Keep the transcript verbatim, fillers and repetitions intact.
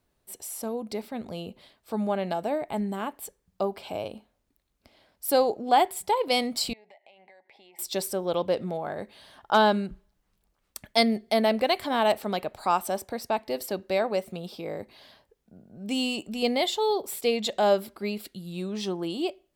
so differently from one another, and that's okay. So let's dive into the anger piece just a little bit more. Um, and, and I'm going to come at it from like a process perspective. So bear with me here. The, the initial stage of grief usually